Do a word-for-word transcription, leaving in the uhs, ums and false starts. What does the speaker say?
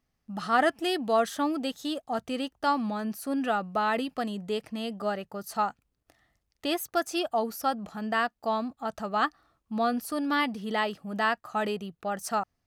भारतले वर्षौँदेखि अतिरिक्त मनसुन र बाढी पनि देख्ने गरेको छ, त्यसपछि औसतभन्दा कम अथवा मनसुनमा ढिलाइ हुँदा खडेरी पर्छ।